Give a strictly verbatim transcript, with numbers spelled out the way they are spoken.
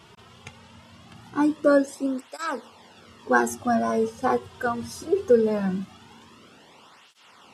I told him that was what I had come here to learn.